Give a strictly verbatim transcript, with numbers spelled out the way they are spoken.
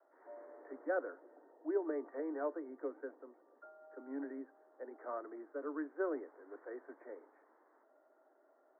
Together, we'll maintain healthy ecosystems, communities, and economies that are resilient in the face of change.